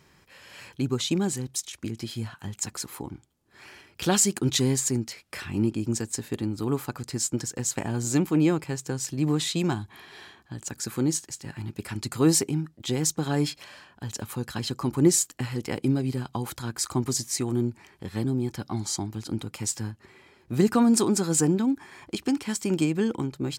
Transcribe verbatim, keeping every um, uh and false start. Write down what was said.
Liboshima selbst spielte hier Altsaxophon. Klassik und Jazz sind keine Gegensätze für den Solofagottisten des S W R-Symphonieorchesters Liboshima. Als Saxophonist ist er eine bekannte Größe im Jazzbereich. Als erfolgreicher Komponist erhält er immer wieder Auftragskompositionen renommierter Ensembles und Orchester. Willkommen zu unserer Sendung. Ich bin Kerstin Gebel und möchte